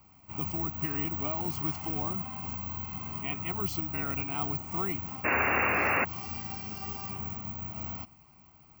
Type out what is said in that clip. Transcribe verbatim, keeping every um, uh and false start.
The fourth period, Wells with four, and Emerson Barrett now with three.